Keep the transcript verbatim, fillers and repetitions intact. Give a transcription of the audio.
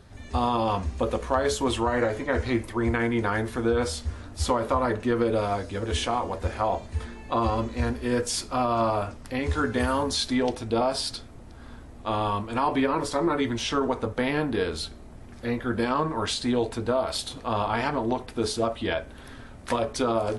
Um, but the price was right. I think I paid three ninety-nine for this, so I thought I'd give it a, give it a shot. What the hell? Um, and it's uh, anchored down, steel to dust. Um, and I'll be honest, I'm not even sure what the band is, anchor down or steel to dust. Uh, I haven't looked this up yet, but uh,